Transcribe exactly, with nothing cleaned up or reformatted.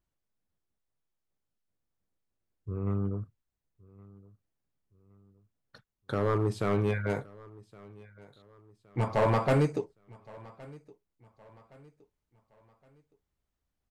Hmm, kalau misalnya ma- kalau makan itu